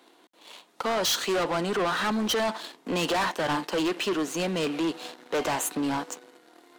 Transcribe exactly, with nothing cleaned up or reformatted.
کاش خیابانی رو همونجا نگه دارن تا یه پیروزی ملی به دست میاد.